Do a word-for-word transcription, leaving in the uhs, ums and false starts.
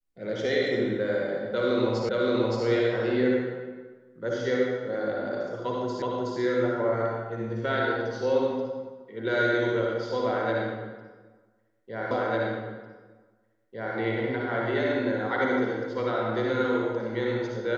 أنا شايف ال- الدولة المصرية الدولة المصرية حاليا ماشية في في خط الس- خط السير نحو اندفاع الاقتصاد إلى يبقى اقتصاد عالمي. يعني عالمي. يعني إحنا حاليا عجلة الاقتصاد عندنا والتنمية المستدامة